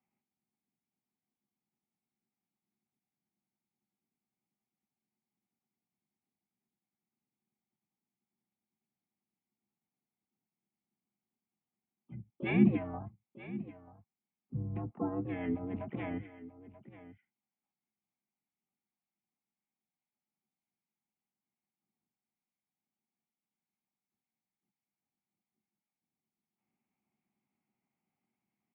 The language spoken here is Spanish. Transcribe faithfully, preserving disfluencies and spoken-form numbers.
¿Serio? No puedo creer lo que no crees.